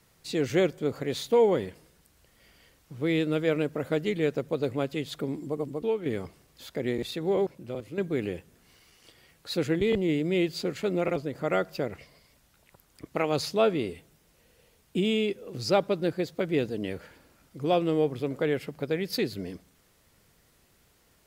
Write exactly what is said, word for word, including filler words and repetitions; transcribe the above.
Все жертвы Христовой, вы, наверное, проходили это по догматическому богословию, скорее всего, должны были. К сожалению, имеет совершенно разный характер в православии и в западных исповеданиях, главным образом, конечно, в католицизме.